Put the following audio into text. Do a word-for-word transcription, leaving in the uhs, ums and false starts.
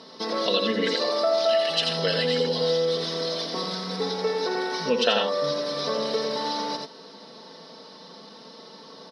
我的秘密稿将归来给我。木章。